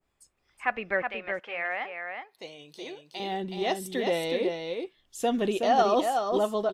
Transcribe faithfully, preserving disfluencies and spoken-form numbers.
Happy birthday, Happy birthday, Miss Karen. Thank you. Thank you. And, and yesterday, yesterday somebody, somebody else, else leveled up